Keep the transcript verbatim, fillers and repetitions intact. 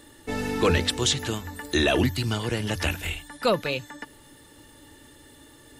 Con Expósito, la última hora en la tarde. COPE.